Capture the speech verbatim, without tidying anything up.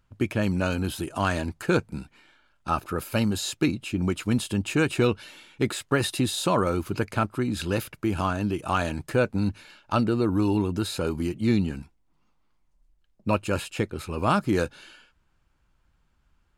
became known as the Iron Curtain, after a famous speech in which Winston Churchill expressed his sorrow for the countries left behind the Iron Curtain under the rule of the Soviet Union. Not just Czechoslovakia,